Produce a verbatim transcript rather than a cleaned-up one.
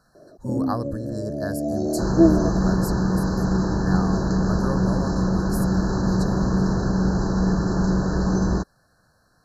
who I'll abbreviate as M T for privacy reasons. Now, my girl no longer works